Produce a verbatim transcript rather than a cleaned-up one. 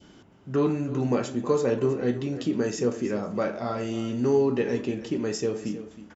don't do much because I don't I didn't keep myself fit ah but I know that I can keep myself fit